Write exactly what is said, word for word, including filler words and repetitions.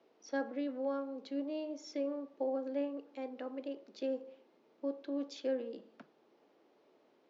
Sabri Buang, Junie Sng Poh Leng and Dominic J Puthucheary.